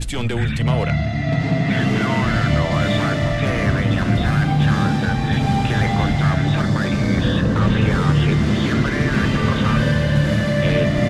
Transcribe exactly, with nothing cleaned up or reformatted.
De última hora. Que le contamos al país hacia septiembre del año pasado.